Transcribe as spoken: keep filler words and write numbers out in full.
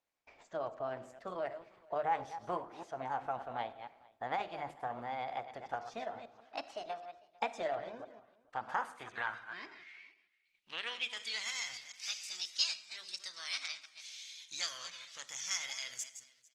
står på en stor orange bok som jag har framför mig. Den väger nästan ett och ett halvt kilo. Ett kilo. Ett kilo. Fantastiskt bra. Mm. Vad roligt att du är här. Tack så mycket. Roligt att vara här. Ja, för det här är